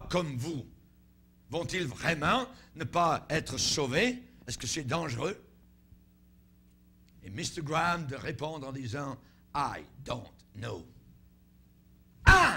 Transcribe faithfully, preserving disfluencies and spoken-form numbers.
comme vous, vont-ils vraiment ne pas être sauvés? Est-ce que c'est dangereux? Et mister Graham de répondre en disant, I don't know. Ah!